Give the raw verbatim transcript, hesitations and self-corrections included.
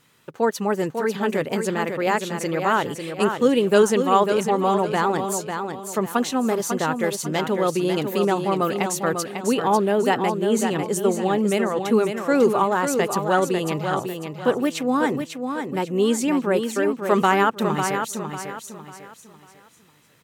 supports more than three hundred enzymatic reactions in your body, including those involved in hormonal balance. From functional medicine doctors to mental well-being and female hormone experts, we all know that magnesium is the one mineral to improve all aspects of well-being and health. But which one? Magnesium Breakthrough from Bioptimizers.